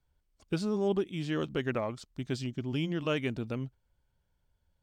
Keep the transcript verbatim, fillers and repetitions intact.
This is a little bit easier with bigger dogs because you could lean your leg into them